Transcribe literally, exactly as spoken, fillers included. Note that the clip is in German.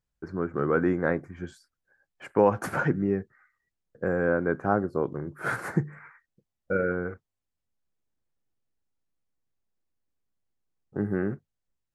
Das muss ich mal überlegen. Eigentlich ist Sport bei mir äh, an der Tagesordnung. äh, mhm.